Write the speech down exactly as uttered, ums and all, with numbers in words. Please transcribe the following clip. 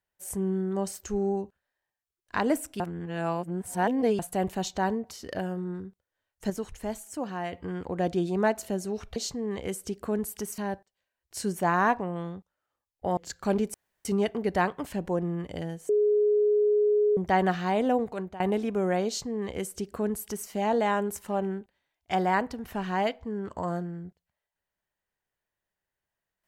musst du alles geben, was dein Verstand ähm, versucht festzuhalten oder dir jemals versucht, ist die Kunst, es hat zu sagen und konditionierten Gedanken verbunden ist. Deine Heilung und deine Liberation ist die Kunst des Verlernens von erlerntem Verhalten und